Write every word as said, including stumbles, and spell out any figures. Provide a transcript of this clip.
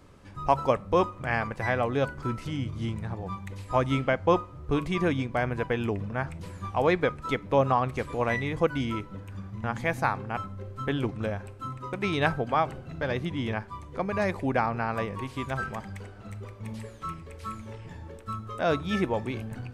พอกดปุ๊บอ่ามันจะให้เราเลือกพื้นที่ยิงนะครับผมพอยิงไปปุ๊บพื้นที่เธอยิงไปมันจะเป็นหลุมนะเอาไว้แบบเก็บตัวนอนเก็บตัวอะไรนี่โคตรดีนะแค่สามนัดเป็นหลุมเลยก็ดีนะผมว่าเป็นอะไรที่ดีนะก็ไม่ได้คูลดาวน์นานอะไรอย่างที่คิดนะผมว่าเออยี่สิบกว่าวิ